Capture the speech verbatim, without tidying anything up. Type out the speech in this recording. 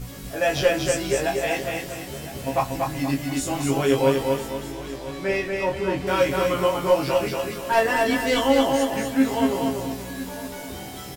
la jalousie, la haine, en particulier les puissants du roi héros. Mais dans tous les cas, et comme encore aujourd'hui, à l'indifférence du plus grand nombre.